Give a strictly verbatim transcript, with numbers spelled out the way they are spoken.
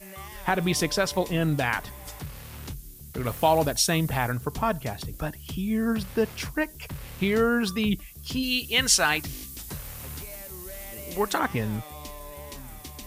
how to be successful in that. We're going to follow that same pattern for podcasting. But here's the trick. Here's the key insight. We're talking